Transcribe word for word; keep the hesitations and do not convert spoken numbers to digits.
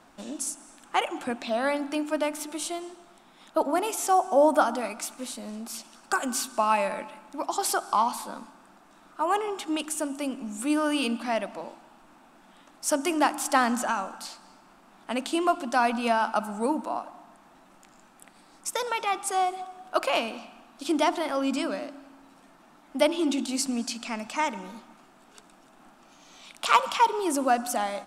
I didn't prepare anything for the exhibition, but when I saw all the other exhibitions, I got inspired. They were all so awesome. I wanted to make something really incredible, something that stands out. And I came up with the idea of a robot. So then my dad said, okay, you can definitely do it. And then he introduced me to Khan Academy. Khan Academy is a website